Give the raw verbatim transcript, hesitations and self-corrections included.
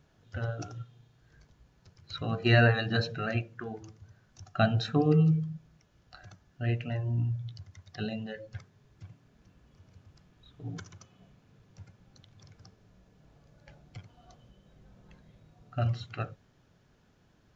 the, so here I will just write to console write line telling that so construct